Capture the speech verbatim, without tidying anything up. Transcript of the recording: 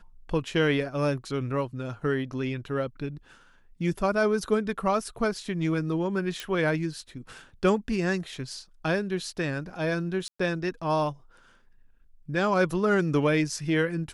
Pulcheria Alexandrovna hurriedly interrupted. You thought I was going to cross-question you in the womanish way I used to. Don't be anxious. I understand. I understand it all. Now I've learned the ways here, and